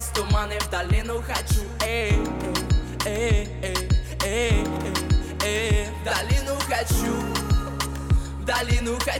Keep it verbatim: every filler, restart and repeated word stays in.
Туманы в долину хочу, эй, эй, эй, эй, эй, эй, в долину хочу, в долину хочу.